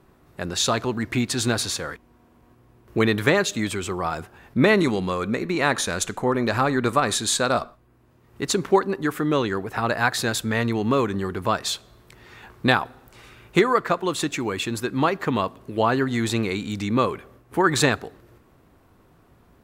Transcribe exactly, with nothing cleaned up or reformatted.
and the cycle repeats as necessary. When advanced users arrive, manual mode may be accessed according to how your device is set up. It's important that you're familiar with how to access manual mode in your device. Now, here are a couple of situations that might come up while you're using A E D mode. For example,